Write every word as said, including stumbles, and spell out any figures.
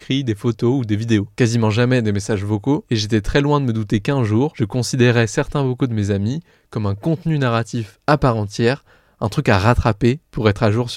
écrit, des photos ou des vidéos. Quasiment jamais des messages vocaux, et j'étais très loin de me douter qu'un jour, je considérais certains vocaux de mes amis comme un contenu narratif à part entière, un truc à rattraper pour être à jour